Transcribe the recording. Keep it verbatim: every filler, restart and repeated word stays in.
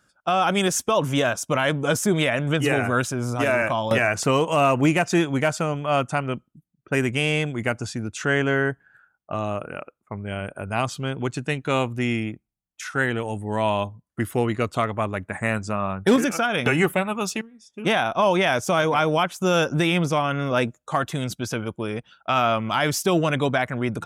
Uh, I mean, it's spelled V S, but I assume, yeah, Invincible yeah. Versus is how yeah, you call it. Yeah, so uh, we got to we got some uh, time to play the game. We got to see the trailer uh, from the announcement. What you think of the trailer overall before we go talk about like the hands-on? It was exciting. Are you a fan of the series too? Yeah. Oh, yeah. So I, I watched the, the Amazon like cartoon specifically. Um, I still want to go back and read the